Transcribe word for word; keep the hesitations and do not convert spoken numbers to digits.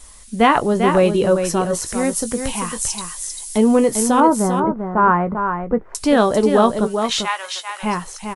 That was that the way was the oak saw the spirits of the past. past. And when it and saw when it them, saw it sighed, but still, but still it welcomed, it welcomed the shadows of the past.